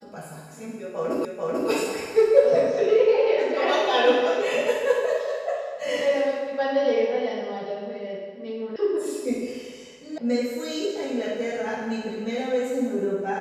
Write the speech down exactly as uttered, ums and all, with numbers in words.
pasa siempre Pablo, Pablo. Sí, es como caro. Pero cuando llegues allá no vayas a ver ninguna. Sí. Me fui a Inglaterra, mi primera vez en Europa,